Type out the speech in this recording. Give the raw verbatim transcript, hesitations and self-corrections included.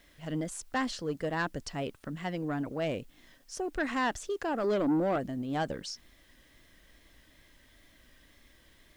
had an especially good appetite from having run away, so perhaps he got a little more than the others.